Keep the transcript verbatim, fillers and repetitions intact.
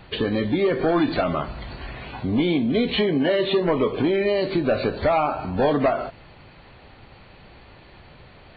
se ne bije po ulicama, mi ničim nećemo doprinijeti da se ta borba